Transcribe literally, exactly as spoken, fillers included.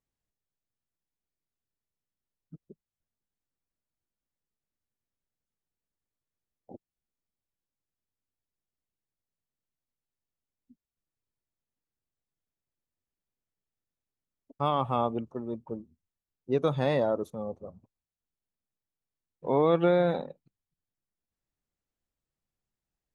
हाँ हाँ, बिल्कुल बिल्कुल। ये तो है यार उसमें मतलब। और